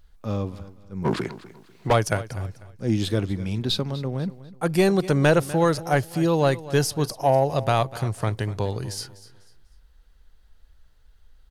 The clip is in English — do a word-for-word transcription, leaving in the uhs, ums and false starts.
of the movie. Why is that, Don? You just got to be mean to someone to win? Again, with the metaphors, I feel like this was all about confronting bullies.